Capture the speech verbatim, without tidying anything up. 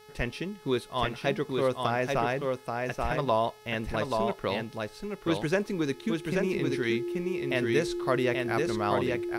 hypertension, who is on hydrochlorothiazide, atenolol, and lisinopril, who is presenting with acute kidney injury and this cardiac abnormality.